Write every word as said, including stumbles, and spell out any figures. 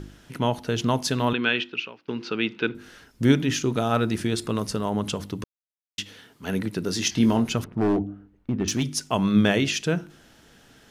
gemacht hast, nationale Meisterschaft und so weiter, würdest du gerne die Fußballnationalmannschaft übernehmen? Meine Güte, das ist die Mannschaft, die in der Schweiz am meisten